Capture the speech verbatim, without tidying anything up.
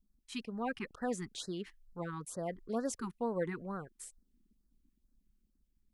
She can walk at present, Chief, Ronald said. Let us go forward at once.